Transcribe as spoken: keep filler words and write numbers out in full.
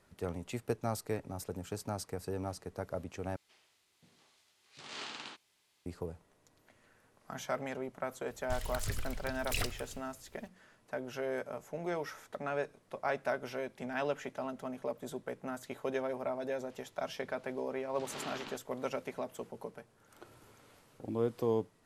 či v pätnástke, následne v šestnástke a v sedemnástke, tak, aby čo najmenej výchove. Pán Šarmír, vy pracujete ako asistent trénera pri šestnástke, takže funguje už v Trnave to aj tak, že tí najlepší talentovaní chlapci sú pätnástky, chodevajú hrávať aj za tie staršie kategórie, alebo sa snažíte skôr držať tých chlapcov pokope? Ono je to